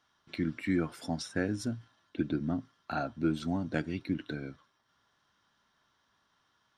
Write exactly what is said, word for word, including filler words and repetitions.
L'agriculture française de demain a besoin d'agriculteurs.